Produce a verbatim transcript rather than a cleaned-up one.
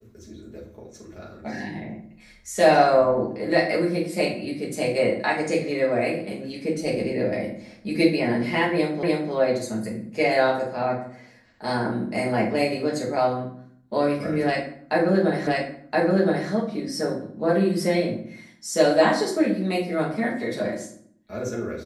It's usually difficult sometimes. Right. So that we could take, you could take it, I could take it either way, and you could take it either way. You could be an unhappy employee, employee just wants to get off the clock, um, and like, lady, what's your problem? Or you can right. be like, I really want to, like, I really want to help you. So what are you saying? So that's just where you can make your own character choice. That is interesting.